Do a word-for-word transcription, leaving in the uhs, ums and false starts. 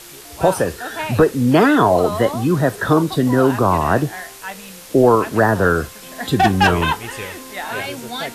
Paul says, okay. But now well, that you have come to know God, or, I mean, or rather, to be known. Me too. Yeah, I want